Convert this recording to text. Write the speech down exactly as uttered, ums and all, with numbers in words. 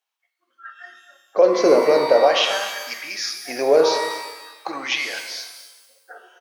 Consta de planta baixa i pis i dues crugies.